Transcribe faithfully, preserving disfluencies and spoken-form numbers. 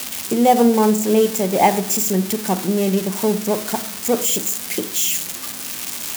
Eleven months later, the advertisement took up nearly the whole broadsheet's pitch.